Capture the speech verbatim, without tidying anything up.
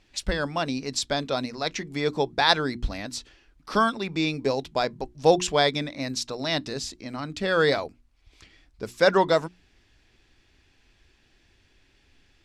taxpayer money it's spent on electric vehicle battery plants currently being built by Volkswagen and Stellantis in Ontario. The federal government